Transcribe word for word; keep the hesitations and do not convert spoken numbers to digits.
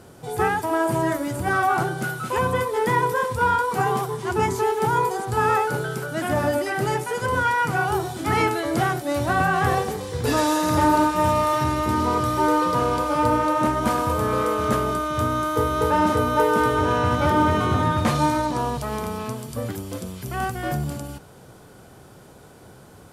Taskmaster is gone, cutting the never borrow. Ambition wanders blind, with those who live to tomorrow. Leave and let me hurt more.